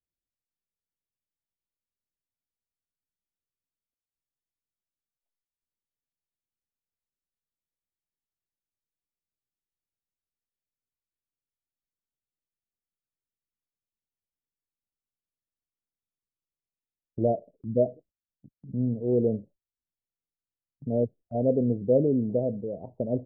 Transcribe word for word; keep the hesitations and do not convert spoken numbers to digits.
لا ده. مم، قول انت. ماشي، انا بالنسبه لي الذهب احسن